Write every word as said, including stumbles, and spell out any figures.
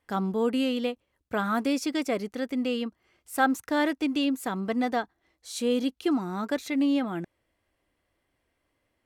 കംബോഡിയയിലെ പ്രാദേശിക ചരിത്രത്തിൻറെയും സംസ്കാരത്തിൻറെയും സമ്പന്നത ശരിക്കും ആകർഷണീയമാണ്.